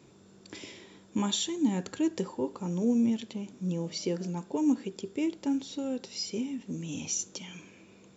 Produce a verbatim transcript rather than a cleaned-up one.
машины открытых окон умерли не у всех знакомых и теперь танцуют все вместе